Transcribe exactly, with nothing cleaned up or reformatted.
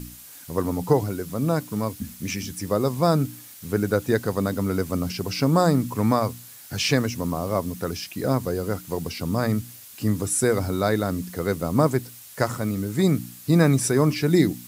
אבל במקור הלבנה, כלומר מישהי שצבעה לבן, ולדעתי הכוונה גם ללבנה שבשמיים, כלומר השמש במערב נוטה לשקיעה והירח כבר בשמיים, כי מבשר הלילה המתקרב והמוות, כך אני מבין, הנה הניסיון שלי הוא.